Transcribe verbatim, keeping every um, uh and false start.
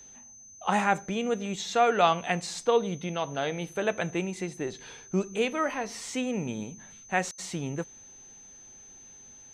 I have been with you so long and still you do not know me, Philip. And then he says this, whoever has seen me has seen the